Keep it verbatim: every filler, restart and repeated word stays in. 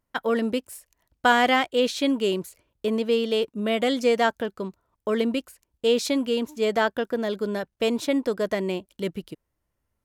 Olympics, para Asian games എന്നിവയിലെ medal ജേതാക്കൾക്കും Olympics, Asian games ജേതാക്കൾക്ക് നൽകുന്ന pension തുക തന്നെ ലഭിക്കും.